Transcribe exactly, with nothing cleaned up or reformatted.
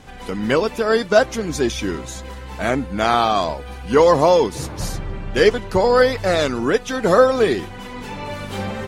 to military veterans issues. And now, your hosts, David Corey and Richard Hurley.